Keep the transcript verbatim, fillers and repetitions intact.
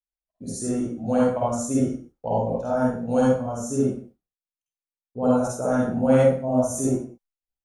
You say moins penser. One more time, moins penser. One last time, moins penser.